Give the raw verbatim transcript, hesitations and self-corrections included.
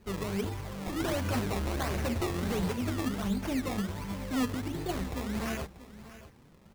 Vì vậy, chúng tôi cần đặt các bạn phân tích về những vấn đề nóng trên kênh. Mời quý khán giả cùng nghe.